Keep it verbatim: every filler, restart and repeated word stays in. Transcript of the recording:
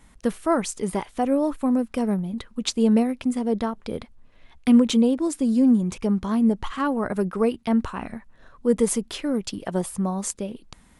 The first is that federal form of government which the Americans have adopted, and which enables the Union to combine the power of a great empire with the security of a small state.